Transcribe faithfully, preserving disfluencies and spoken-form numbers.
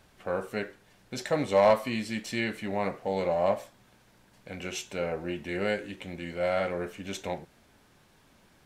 Perfect. This comes off easy too. If you want to pull it off and just uh, redo it, you can do that, or if you just don't